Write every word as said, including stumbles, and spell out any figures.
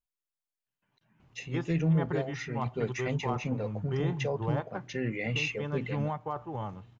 其最终目标是一个全球性的空中交通管制员协会的